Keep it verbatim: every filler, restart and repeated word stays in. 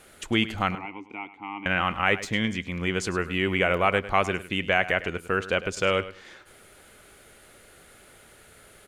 tweak hunt rivals dot com, and on iTunes you can leave us a review. We got a lot of positive feedback after the first episode.